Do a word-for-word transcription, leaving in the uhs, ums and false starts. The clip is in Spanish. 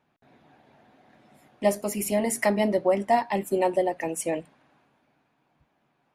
Las posiciones cambian de vuelta al final de la canción.